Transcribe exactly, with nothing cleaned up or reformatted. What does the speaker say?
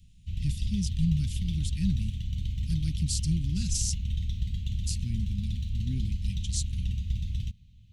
If he has been my father's enemy, I like him still less, exclaimed the now really anxious girl.